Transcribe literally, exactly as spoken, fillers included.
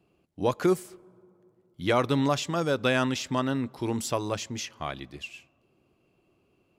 Vakıf, yardımlaşma ve dayanışmanın kurumsallaşmış halidir.